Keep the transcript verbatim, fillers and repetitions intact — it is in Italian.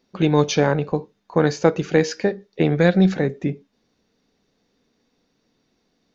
Clima oceanico, con estati fresche e inverni freddi.